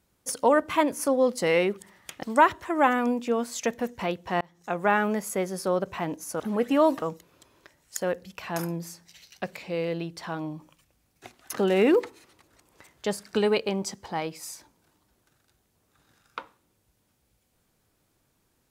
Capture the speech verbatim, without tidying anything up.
or a pencil will do. Wrap around your strip of paper around the scissors or the pencil, and with your glue, so it becomes a curly tongue. Glue, just glue it into place.